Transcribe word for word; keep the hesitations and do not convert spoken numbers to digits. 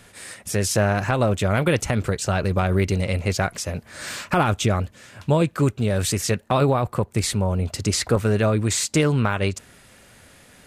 It says, uh, hello, John. I'm going to temper it slightly by reading it in his accent. Hello, John. My good news is that I woke up this morning to discover that I was still married.